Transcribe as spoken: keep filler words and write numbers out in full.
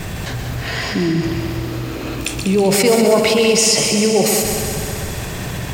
You will feel more peace. You will